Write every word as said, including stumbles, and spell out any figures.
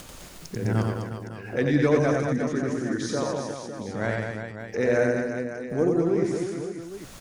You know? And you don't have to be critical for yourself. Right. And what a relief.